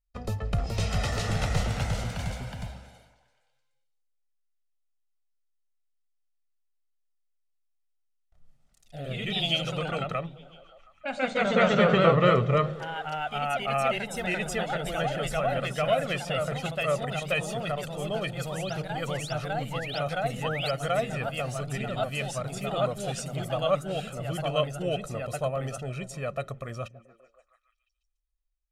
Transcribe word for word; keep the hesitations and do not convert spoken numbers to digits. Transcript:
Доброе утро. Доброе утро. Перед тем, перед тем, как мы начнем с вами разговаривать, хочу прочитать короткую новость. Беспилотник врезался в в Волгограде, там загорели две квартиры, в соседних домах выбило окна. По словам местных жителей, атака произошла